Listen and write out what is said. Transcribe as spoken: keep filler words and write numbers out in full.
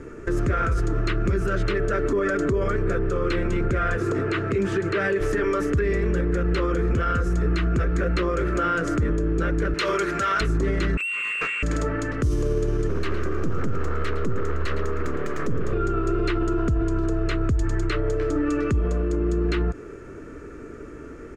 Сказку. Мы зажгли такой огонь, который не гаснет. Им сжигали все мосты, на которых нас нет, на которых нас нет, на которых нас нет.